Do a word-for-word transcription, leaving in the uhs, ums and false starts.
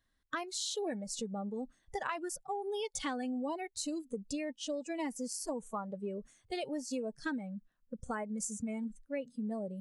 I'm sure, Mister Bumble, that I was only a-telling one or two of the dear children as is so fond of you, that it was you a-coming, replied Missus Man with great humility.